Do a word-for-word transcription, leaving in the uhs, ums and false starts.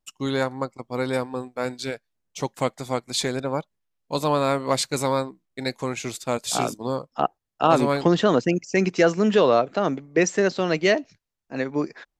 tutkuyla yanmakla parayla yanmanın bence çok farklı farklı şeyleri var. O zaman abi başka zaman yine konuşuruz, Abi, tartışırız bunu. a- O abi zaman konuşalım da sen, sen git yazılımcı ol abi, tamam mı? beş sene sonra gel. Hani bu